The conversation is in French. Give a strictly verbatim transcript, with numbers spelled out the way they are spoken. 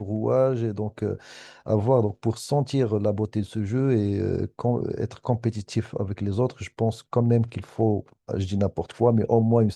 rouages et donc euh, avoir donc pour sentir la beauté de ce jeu et euh, com- être compétitif avec les autres, je pense quand même qu'il faut, je dis n'importe quoi, mais au moins une